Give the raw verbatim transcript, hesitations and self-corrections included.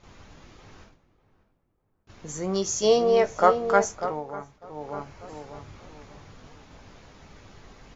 занесение как кострова